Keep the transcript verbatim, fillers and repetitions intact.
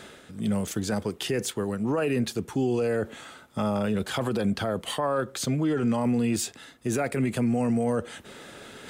You know, for example, Kits, where it went right into the pool there, uh, you know, covered that entire park. Some weird anomalies. Is that going to become more and more?